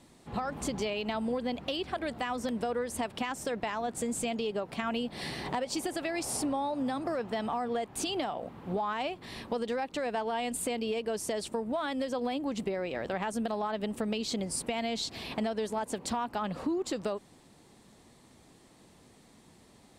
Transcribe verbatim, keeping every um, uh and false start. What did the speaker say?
Park today. Now, more than eight hundred thousand voters have cast their ballots in San Diego County, uh, but she says a very small number of them are Latino. Why? Well, the director of Alliance San Diego says, for one, there's a language barrier. There hasn't been a lot of information in Spanish, and though there's lots of talk on who to vote